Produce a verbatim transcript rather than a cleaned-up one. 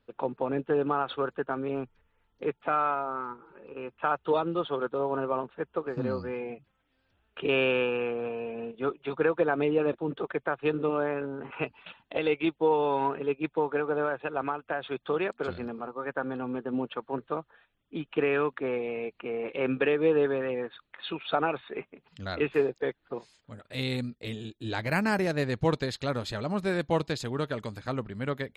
el componente de mala suerte también está, está actuando, sobre todo con el baloncesto, que mm. creo que que yo yo creo que la media de puntos que está haciendo el, el equipo el equipo creo que debe ser la más alta de su historia, pero sí. sin embargo que también nos mete muchos puntos y creo que, que en breve debe de subsanarse claro. ese defecto. Bueno, eh, el, la gran área de deportes, claro, si hablamos de deportes, seguro que al concejal lo primero que,